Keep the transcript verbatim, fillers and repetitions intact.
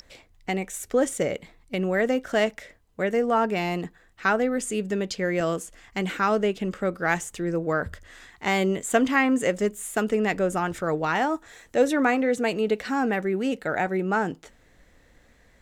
and explicit in where they click, where they log in, how they receive the materials, and how they can progress through the work. And sometimes if it's something that goes on for a while, those reminders might need to come every week or every month.